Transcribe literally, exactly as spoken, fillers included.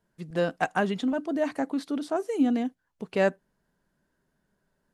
Vida- A, a gente não vai poder arcar com isso tudo sozinha, né? Porque é